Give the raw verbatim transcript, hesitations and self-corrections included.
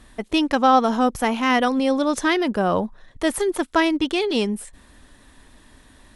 But think of all the hopes I had only a little time ago. The sense of fine beginnings.